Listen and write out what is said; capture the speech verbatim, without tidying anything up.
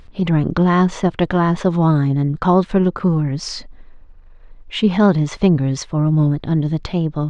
He drank glass after glass of wine and called for liqueurs. She held his fingers for a moment under the table,